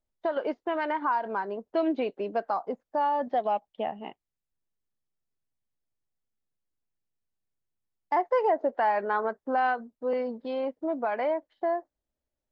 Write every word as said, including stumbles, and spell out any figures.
चलो इसमें मैंने हार मानी, तुम जीती, बताओ इसका जवाब क्या है। ऐसे कैसे तैरना, मतलब ये इसमें बड़े अक्षर।